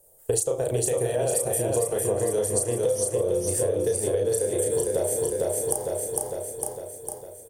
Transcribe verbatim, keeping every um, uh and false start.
Esto permite crear hasta cinco recorridos distintos con diferentes niveles de dificultad.